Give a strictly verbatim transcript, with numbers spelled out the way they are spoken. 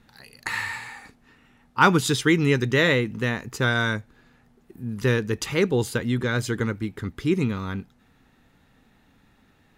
I was just reading the other day that uh, the the tables that you guys are going to be competing on